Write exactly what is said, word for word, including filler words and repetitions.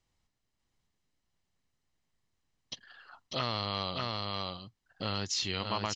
呃呃呃，企鹅妈妈